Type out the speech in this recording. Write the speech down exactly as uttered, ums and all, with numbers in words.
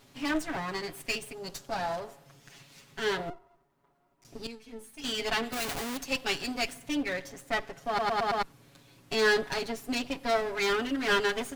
pans around and it's facing the twelve, um, you can see that I'm going to only take my index finger to set the clock, and I just make it go round and round. Now this is